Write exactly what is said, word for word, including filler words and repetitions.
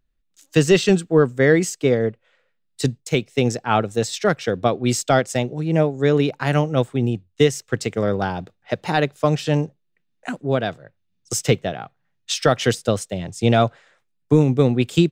physicians were very scared to take things out of this structure. But we start saying, well, you know, really, I don't know if we need this particular lab. Hepatic function, whatever. Let's take that out. Structure still stands, you know? Boom, boom. We keep